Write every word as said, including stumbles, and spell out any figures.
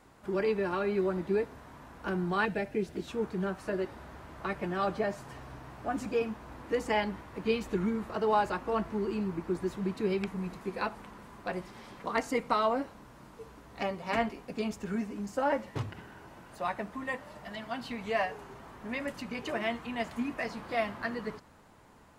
Whatever, how you want to do it. Um, my back wrist is short enough so that I can now just, once again, this hand against the roof. Otherwise I can't pull in because this will be too heavy for me to pick up. But it's bicep power and hand against the roof inside. So I can pull it, and then once you're here, remember to get your hand in as deep as you can under the